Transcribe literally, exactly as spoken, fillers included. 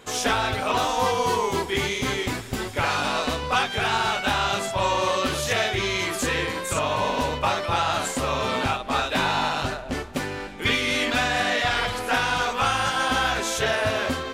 Však hloupí kapakrát nás bolševíci, co pak vás to napadá. Víme, jak ta vaše